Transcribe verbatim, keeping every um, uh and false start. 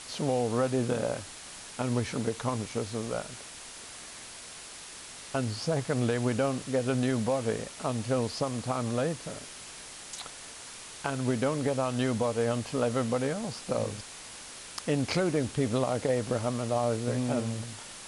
It's already there, and we should be conscious of that. And secondly, we don't get a new body until sometime later. And we don't get our new body until everybody else does, including people like Abraham and Isaac mm. and